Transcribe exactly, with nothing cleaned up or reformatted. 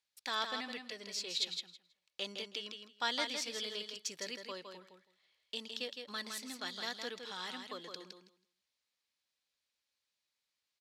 സ്ഥാപനം വിട്ടതിനു ശേഷം എന്റെ ടീം പല ദിശകളിലേക്ക് ചിതറിപ്പോയപ്പോൾ എനിക്ക് മനസ്സിന് വല്ലാത്തൊരു ഭാരം പോലെ തോന്നുന്നു.